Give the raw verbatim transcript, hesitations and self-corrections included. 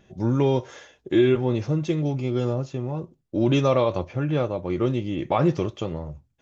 물론 일본이 선진국이긴 하지만 우리나라가 더 편리하다 뭐 이런 얘기 많이 들었잖아.